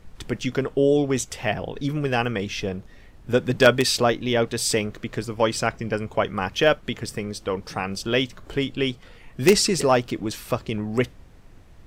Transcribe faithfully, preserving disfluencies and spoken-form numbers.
but you can always tell, even with animation, that the dub is slightly out of sync because the voice acting doesn't quite match up, because things don't translate completely. This is like it was fucking written